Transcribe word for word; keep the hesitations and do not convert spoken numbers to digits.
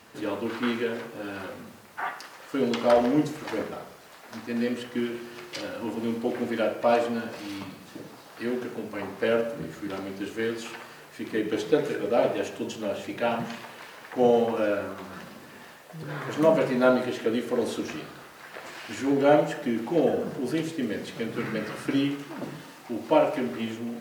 e ao de Ortiga foi um local muito frequentado. Entendemos que houve ali um pouco um virado de página e eu, que acompanho de perto e fui lá muitas vezes, fiquei bastante agradado, aliás todos nós ficámos, com as novas dinâmicas que ali foram surgindo. Julgamos que com os investimentos que anteriormente referi, o parque campismo